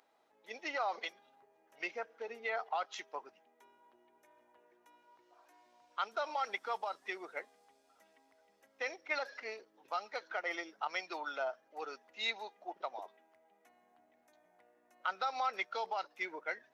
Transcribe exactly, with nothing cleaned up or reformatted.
இந்தியாவின் மிகப்பெரிய ஆட்சி பகுதி. அந்தமான் நிக்கோபார் தீவுகள் தென்கிழக்கு வங்கக்கடலில் அமைந்து உள்ள ஒரு தீவு கூட்டமாகும். அந்தமான் நிக்கோபார் தீவுகள்